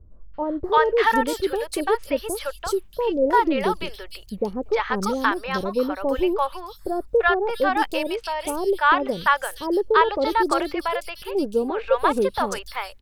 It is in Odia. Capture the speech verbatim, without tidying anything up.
ଅନ୍ଧାରରୁ ଝୁଲୁଥିବା ସେହି ଛୋଟ ଫିକା ନୀଳ ବିନ୍ଦୁଟି, ଯାହାକୁ ଆମେ ଆମ ଘର ବୋଲି କହୁ, ପ୍ରତିଥର ଏ ବିଷୟରେ କାର୍ଲ ସାଗନ୍ ଆଲୋଚନା କରୁଥିବାର ଦେଖି ମୁଁ ରୋମାଞ୍ଚିତ ହୋଇଥାଏ।